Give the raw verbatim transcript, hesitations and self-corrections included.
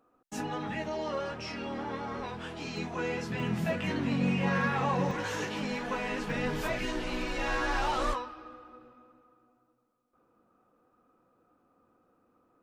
In the middle of June, he always been faking me out. He always been faking me out.